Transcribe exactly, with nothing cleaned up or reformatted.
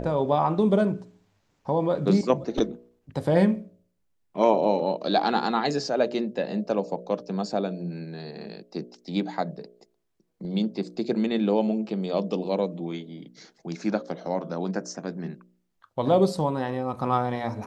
وبقى عندهم براند. هو ما- دي. بالظبط كده. انت فاهم؟ اه اه اه لا، انا انا عايز اسالك، انت انت لو فكرت مثلا آه، ت- ت- تجيب حد، مين تفتكر مين اللي هو ممكن يقضي الغرض وي... ويفيدك في الحوار ده وانت تستفاد منه؟ والله بص، هو انا يعني انا كان يعني